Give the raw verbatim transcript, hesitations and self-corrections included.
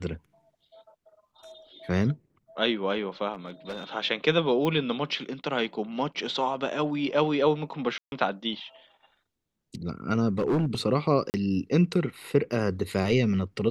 فاهم؟ ايوه ايوه فاهمك، ب- فعشان كده بقول ان ماتش الانتر هيكون ماتش صعب قوي قوي قوي، ممكن برشلونة ما تعديش. لا انا بقول بصراحه الانتر فرقه دفاعيه من الطراز